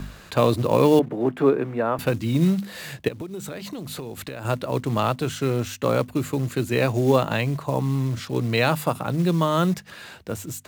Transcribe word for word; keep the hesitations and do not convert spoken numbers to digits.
tausend Euro brutto im Jahr verdienen. Der Bundesrechnungshof, der hat automatische Steuerprüfungen für sehr hohe Einkommen schon mehrfach angemahnt. Das ist